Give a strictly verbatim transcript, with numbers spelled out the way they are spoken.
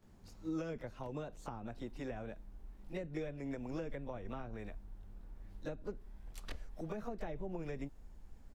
เลิกกับเขาเมื่อสามอาทิตย์ที่แล้วเนี่ยเนี่ยเดือนหนึ่งเนี่ยมึงเลิกกันบ่อยมากเลยเนี่ยแล้วกูไม่เข้าใจพวกมึงเลยจริง